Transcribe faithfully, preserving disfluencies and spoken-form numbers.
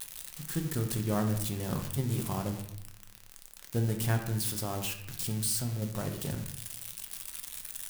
We could go to Yarmouth, you know, in the autumn. Then the captain's visage became somewhat bright again.